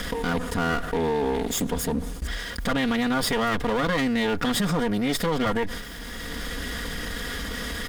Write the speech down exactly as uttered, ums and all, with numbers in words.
alta eh, situación. También mañana se va a aprobar en el Consejo de Ministros la de